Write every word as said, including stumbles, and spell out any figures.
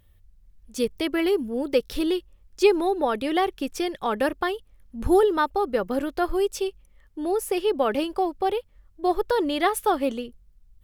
ଯେତେବେଳେ ମୁଁ ଦେଖିଲି ଯେ ମୋ ମଡ୍ୟୁଲାର୍ କିଚେନ୍ ଅର୍ଡର୍ ପାଇଁ ଭୁଲ୍ ମାପ ବ୍ୟବହୃତ ହୋଇଛି, ମୁଁ ସେହି ବଢ଼େଇଙ୍କ ଉପରେ ବହୁତ ନିରାଶ ହେଲି।